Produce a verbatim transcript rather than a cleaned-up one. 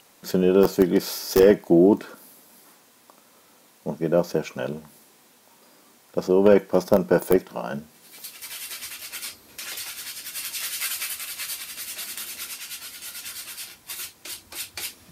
Funktioniert das wirklich sehr gut und geht auch sehr schnell. Das Uhrwerk passt dann perfekt rein.